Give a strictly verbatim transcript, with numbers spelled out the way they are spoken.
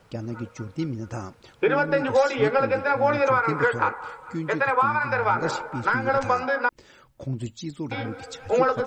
Canagi Jurdi Minata. இருபத்தைந்து கோடி எங்களுக்கு எத்தனை கோடி தருவாங்க கேட்டா எத்தனை வாகனம் தருவாங்க நாங்களும் வந்து உங்களுக்கு